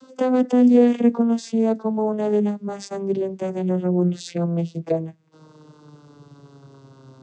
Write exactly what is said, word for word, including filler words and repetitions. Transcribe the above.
Esta batalla es reconocida como una de las más sangrientas de la Revolución Mexicana.